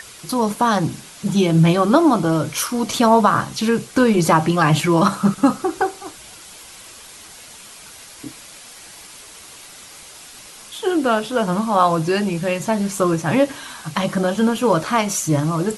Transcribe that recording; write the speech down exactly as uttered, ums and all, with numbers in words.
做饭也没有那么的出挑吧，就是对于嘉宾来说。是的，是的，很好啊，我觉得你可以下去搜一下，因为，哎，可能真的是我太闲了，我就